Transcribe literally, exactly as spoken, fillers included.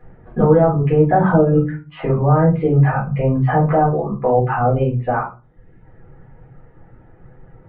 老友唔記得去荃灣照潭徑參加緩步跑練習